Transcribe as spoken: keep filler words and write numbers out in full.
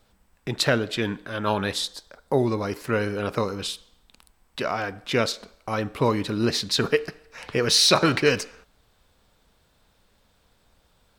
intelligent and honest all the way through, and I thought it was, I just, I implore you to listen to it. It was so good.